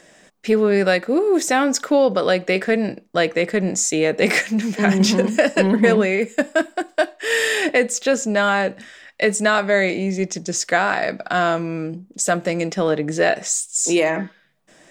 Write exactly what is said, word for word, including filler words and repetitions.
people would be like, ooh, sounds cool, but like they couldn't like they couldn't see it. They couldn't imagine mm-hmm. it, mm-hmm. really. It's just not it's not very easy to describe um, something until it exists. Yeah.